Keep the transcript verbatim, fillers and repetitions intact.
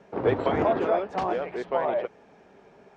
They find each other. Yep, they find each other.